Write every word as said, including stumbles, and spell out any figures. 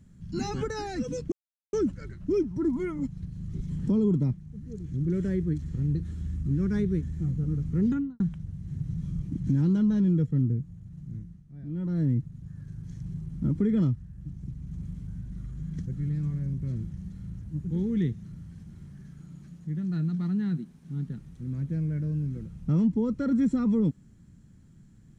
call കൊടുത്താ മുമ്പിലോട്ടായി പോയി front മുന്നോട്ടായി പോയി ഫ്രണ്ട് ഞാൻ തണ്ടാ നിന്റെ ഫ്രണ്ട് എന്നടാ നീ പിടിക്കണോ പോവൂലേ ഇടണ്ട എന്നാ പറഞ്ഞാ മതി മാറ്റാം മാറ്റാനുള്ള ഇടമൊന്നും ഇല്ലല്ലോ അവൻ പോത്തിറച്ചി സാപ്പിടും